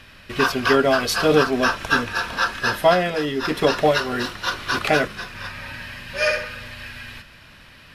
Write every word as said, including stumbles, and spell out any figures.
You get some dirt on, it still doesn't look good. And finally you get to a point where you kind of